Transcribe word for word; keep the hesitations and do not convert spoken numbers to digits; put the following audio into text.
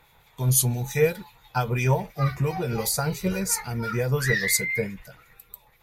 Con su mujer abrió un club en Los Ángeles a mediados de los setenta.